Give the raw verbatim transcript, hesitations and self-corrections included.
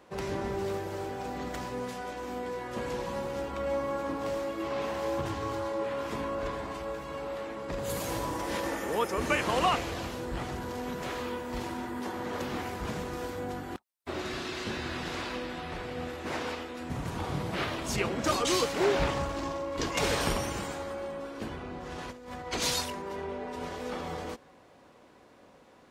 我准备好了。狡诈恶徒！